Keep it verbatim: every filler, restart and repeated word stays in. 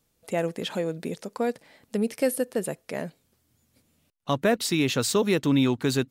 járót és hajót birtokolt, de mit kezdett ezekkel? A Pepsi és a Szovjetunió között